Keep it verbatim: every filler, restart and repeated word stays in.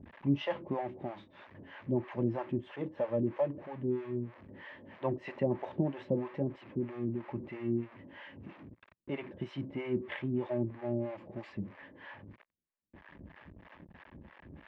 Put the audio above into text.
plus cher qu'en France. Donc pour les industriels, ça valait pas le coup de donc c'était important de saboter un petit peu le le côté électricité, prix, rendement français.